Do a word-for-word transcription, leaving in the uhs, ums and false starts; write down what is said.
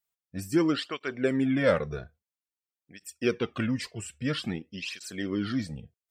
Сделай что-то для миллиарда. Ведь это ключ к успешной и счастливой жизни.